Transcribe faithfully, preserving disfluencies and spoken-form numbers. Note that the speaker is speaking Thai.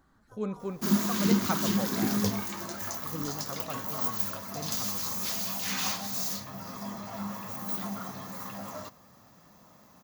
คุณคุณคุณไม่ต้องมาเล่นคำกับผมแล้วคุณรู้ไหมครับว่าตอนนี้คุณเล่นคำกับผม